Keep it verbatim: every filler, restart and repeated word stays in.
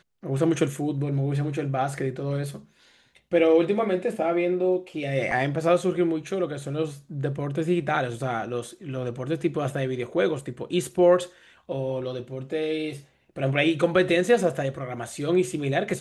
Me gusta mucho el fútbol, me gusta mucho el básquet y todo eso. Pero últimamente estaba viendo que eh, ha empezado a surgir mucho lo que son los deportes digitales, o sea, los, los deportes tipo hasta de videojuegos, tipo esports, o los deportes, por ejemplo, hay competencias hasta de programación y similar que